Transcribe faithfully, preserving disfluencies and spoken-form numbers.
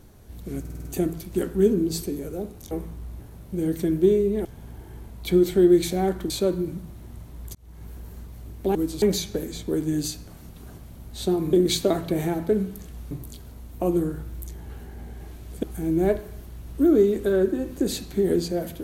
attempt to get rhythms together. So there can be you know, two or three weeks after a sudden blank space where there's some things start to happen, other, and that really uh, it disappears after